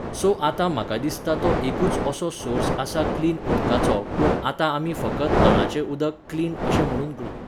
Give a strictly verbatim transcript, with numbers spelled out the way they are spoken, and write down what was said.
so आतां म्हाका दिसता तो एकूच असो सोर्स आसा क्लीन उदकाचो पूण आतां आमी फकत नळाचें उदक क्लीन अशें म्हणून